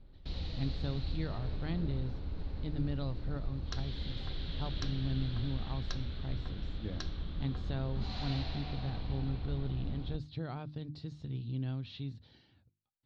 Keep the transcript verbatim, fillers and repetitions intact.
And so here our friend is in the middle of her own crisis, helping women who are also in crisis. Yeah. And so when I think of that vulnerability and just her authenticity, you know, she's